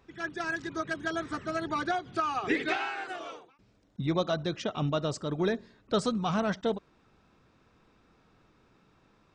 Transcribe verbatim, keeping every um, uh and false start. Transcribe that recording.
पिकांच्या आरोग्य धोक्यात घालून सत्ताधारी भाजपचा युवक अध्यक्ष अंबादास करगुळे तसंच महाराष्ट्र